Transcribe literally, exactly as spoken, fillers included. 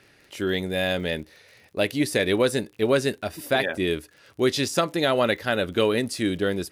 during them. And like you said, it wasn't it wasn't effective, yeah. which is something I want to kind of go into during this